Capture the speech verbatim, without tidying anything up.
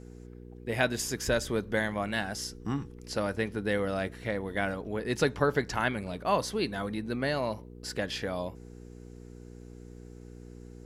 they had this success with Baron von Ness. Mm. So I think that they were like, okay, we gotta. It's like perfect timing. Like, oh, sweet, now we need the male sketch show.